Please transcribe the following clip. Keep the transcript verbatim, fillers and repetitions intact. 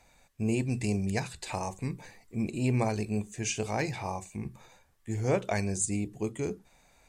Neben dem Yachthafen im ehemaligen Fischereihafen gehört eine Seebrücke